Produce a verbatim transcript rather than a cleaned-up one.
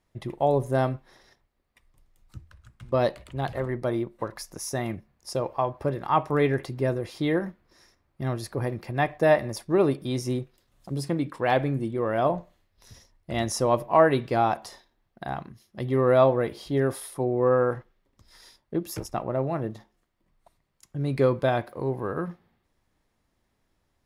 do all of them, but not everybody works the same. So I'll put an operator together here, and I'll just go ahead and connect that, and it's really easy. I'm just going to be grabbing the U R L, and so I've already got um, a U R L right here for, oops, that's not what I wanted. Let me go back over